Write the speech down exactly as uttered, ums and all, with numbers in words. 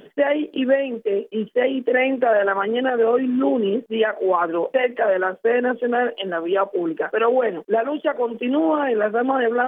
seis y veinte y seis y treinta de la mañana de hoy, lunes, día cuatro, cerca de la sede nacional en la vía pública. Pero bueno, la lucha continúa y las damas de blanco